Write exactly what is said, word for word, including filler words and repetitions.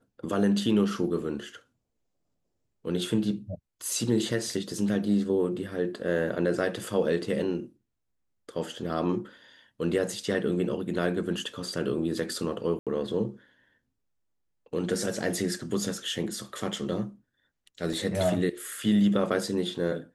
Valentino-Schuh gewünscht. Und ich finde die ziemlich hässlich. Das sind halt die, wo die halt äh, an der Seite V L T N draufstehen haben. Und die hat sich die halt irgendwie ein Original gewünscht. Die kostet halt irgendwie sechshundert Euro oder so. Und das als einziges Geburtstagsgeschenk ist doch Quatsch, oder? Also ich hätte Ja. viele, viel lieber, weiß ich nicht, eine